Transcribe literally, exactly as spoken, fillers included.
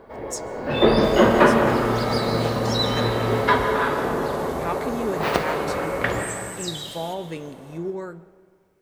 How can you adapt to evolving your